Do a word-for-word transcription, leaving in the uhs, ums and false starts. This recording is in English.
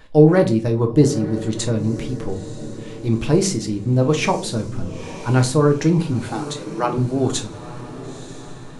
Already they were busy with returning people. In places even there were shops open, and I saw a drinking fountain running water.